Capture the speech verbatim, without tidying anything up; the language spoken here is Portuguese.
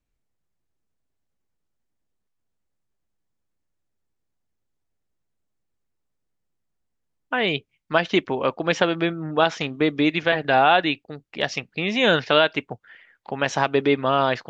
Aí, mas tipo, eu comecei a beber, assim, beber de verdade com, assim, quinze anos, tá ligado? Tipo, começava a beber mais,